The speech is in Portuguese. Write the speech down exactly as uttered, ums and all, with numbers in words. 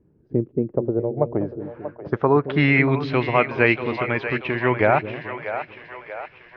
Sempre tem que estar fazendo alguma coisa. Você falou que um dos seus hobbies aí que você mais curtia jogar